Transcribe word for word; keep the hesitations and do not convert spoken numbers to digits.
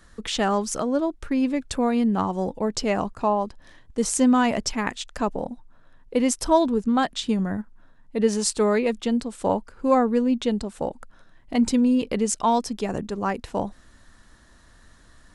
bookshelves a little pre-Victorian novel or tale called The Semi-Attached Couple. It is told with much humor. It is a story of gentlefolk who are really gentlefolk, and to me it is altogether delightful.